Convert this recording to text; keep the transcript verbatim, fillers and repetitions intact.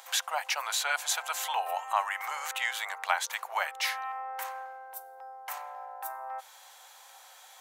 Scratch on the surface of the floor are removed using a plastic wedge.